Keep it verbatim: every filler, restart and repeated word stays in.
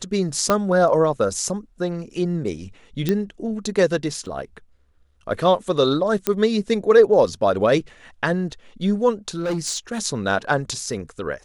to been somewhere or other something in me you didn't altogether dislike. I can't for the life of me think what it was, by the way, and you want to lay stress on that and to sink the rest.